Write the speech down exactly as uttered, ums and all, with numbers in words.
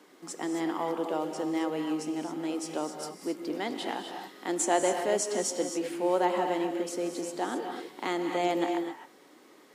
and then older dogs, and now we're using it on these dogs with dementia. And so they're first tested before they have any procedures done, and then